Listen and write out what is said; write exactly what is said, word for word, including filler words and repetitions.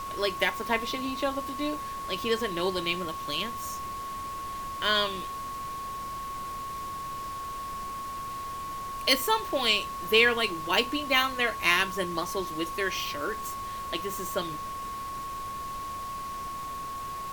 like, that's the type of shit he shows up to do. Like, he doesn't know the name of the plants. Um, at some point, they're, like, wiping down their abs and muscles with their shirts. Like, this is some